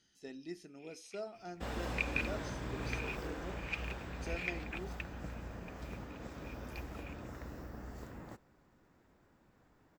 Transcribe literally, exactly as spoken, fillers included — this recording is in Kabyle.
Tallit n wass-a anda tella s temsalt-iḍen d tamaynut.